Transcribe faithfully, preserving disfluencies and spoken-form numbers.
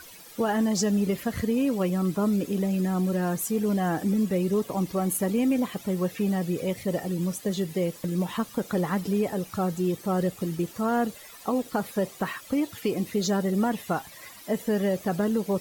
وأنا جميلة فخري، وينضم إلينا مراسلنا من بيروت أنطوان سلامة لحتى يوفينا بآخر المستجدات. المحقق العدلي القاضي طارق البطار أوقف التحقيق في انفجار المرفأ إثر تبلغ